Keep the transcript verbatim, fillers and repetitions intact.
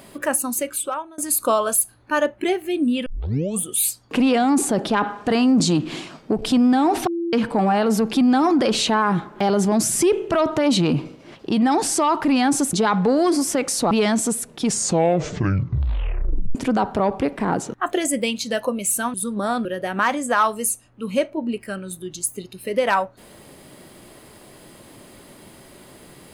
educação sexual nas escolas para prevenir abusos. Criança que aprende o que não fazer com elas, o que não deixar, elas vão se proteger. E não só crianças de abuso sexual, crianças que sofrem dentro da própria casa. A presidente da Comissão Humana, Damares Alves, do Republicanos do Distrito Federal,